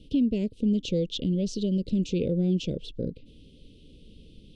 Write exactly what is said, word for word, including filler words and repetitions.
came back from the church and rested on the country around Sharpsburg.